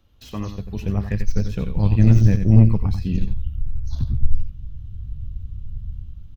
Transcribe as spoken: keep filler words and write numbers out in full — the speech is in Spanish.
Sono se la estrecho o llenas de único pasillo.